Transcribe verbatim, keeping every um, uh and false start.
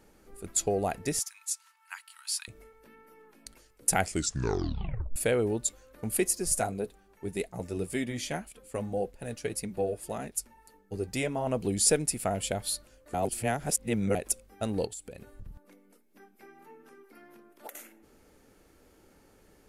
for tour like distance and accuracy. The title is known. Fairway woods come fitted as standard with the Aldila Voodoo shaft for a more penetrating ball flight, or the Diamana Blue seventy-five shafts for Alfia has Dimret and low spin.